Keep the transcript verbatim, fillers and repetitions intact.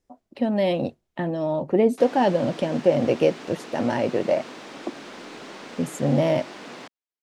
去年、あの、クレジットカードのキャンペーンでゲットしたマイルでですね。